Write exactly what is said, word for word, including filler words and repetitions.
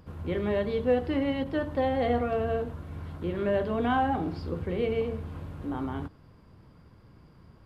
Il me dit veux-tu te taire? Il me donna un soufflet, maman.